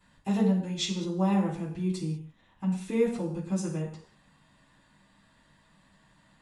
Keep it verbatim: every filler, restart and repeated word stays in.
Evidently she was aware of her beauty and fearful because of it.